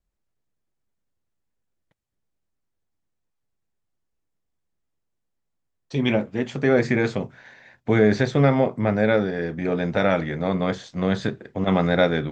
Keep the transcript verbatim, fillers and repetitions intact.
Sí, mira, de hecho te iba a decir eso. Pues es una mo- manera de violentar a alguien, ¿no? No es, no es una manera de